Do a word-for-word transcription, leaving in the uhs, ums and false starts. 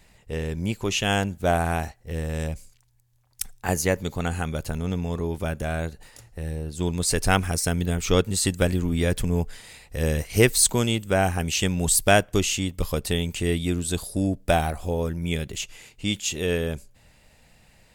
میکشن و اذیت میکنن هموطنان ما رو و در ظلم و ستم هستن. میدونم شاد نیستید ولی رویتون رو حفظ کنید و همیشه مثبت باشید، به خاطر اینکه یه روز خوب به هر حال میادش. هیچ